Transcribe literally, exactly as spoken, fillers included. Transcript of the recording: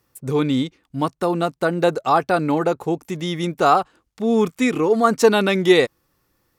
ಧೋನಿ ಮತ್ತವ್ನ ತಂಡದ್ ಆಟ ನೋಡಕ್ ಹೋಗ್ತಿದೀವೀಂತ ಪೂರ್ತಿ ರೋಮಾಂಚನ ನಂಗೆ.